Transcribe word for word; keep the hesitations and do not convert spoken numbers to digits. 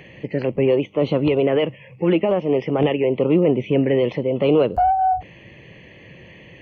Fechas del periodista Xavier Benader, publicadas en el semanario Interviú en diciembre del setenta y nueve.